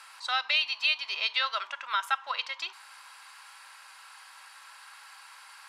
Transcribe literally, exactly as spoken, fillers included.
so beydi jeeɗiɗi e jogam totuma sappo e tati